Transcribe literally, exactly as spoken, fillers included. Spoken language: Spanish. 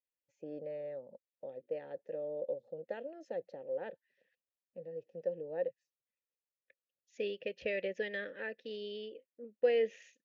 cine o, o al teatro o juntarnos a charlar en los distintos lugares. Sí, qué chévere suena. Aquí, pues